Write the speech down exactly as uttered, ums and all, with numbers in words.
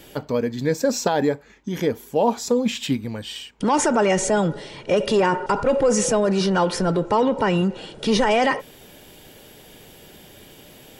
desnecessária e reforçam estigmas. Nossa avaliação é que a, a proposição original do senador Paulo Paim, que já era